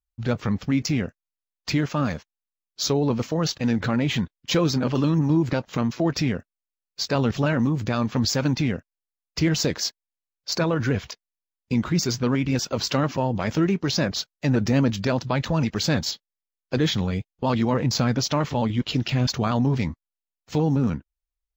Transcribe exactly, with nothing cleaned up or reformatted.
D from three tier. Tier five. Soul of the Forest and Incarnation, Chosen of Elune moved up from four tier. Stellar Flare moved down from seven tier. Tier six. Stellar Drift. Increases the radius of starfall by thirty percent, and the damage dealt by twenty percent. Additionally, while you are inside the starfall you can cast while moving. Full Moon.